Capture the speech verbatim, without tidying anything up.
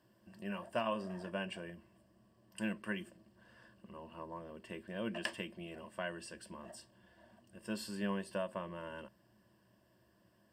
you know, thousands eventually, in a pretty, I don't know how long that would take me. That would just take me, you know, five or six months. If this is the only stuff I'm on,